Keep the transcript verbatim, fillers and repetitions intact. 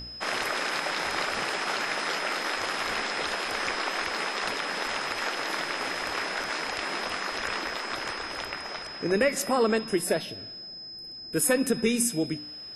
In the next parliamentary session, the centrepiece will be